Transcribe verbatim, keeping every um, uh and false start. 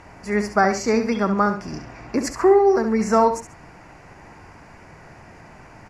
by shaving a monkey. It's cruel and results